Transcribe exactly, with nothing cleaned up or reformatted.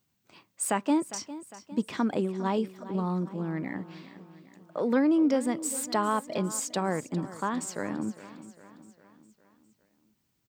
Second, become a lifelong learner. Learning doesn't stop and start in the classroom.